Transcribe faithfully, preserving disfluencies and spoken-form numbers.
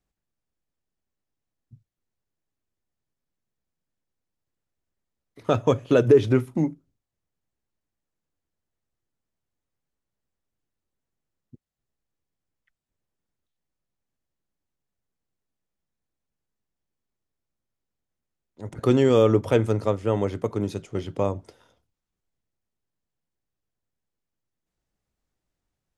Ah ouais, la dèche de fou. T'as connu euh, le Prime Funcraft Juin? Moi, j'ai pas connu ça, tu vois, j'ai pas.